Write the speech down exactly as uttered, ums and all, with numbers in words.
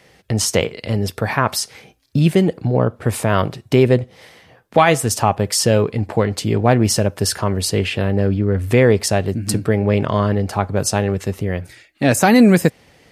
and state, and is perhaps even more profound. David, why is this topic so important to you? Why did we set up this conversation? I know you were very excited mm-hmm. to bring Wayne on and talk about sign in with Ethereum. Yeah, sign in with Ethereum.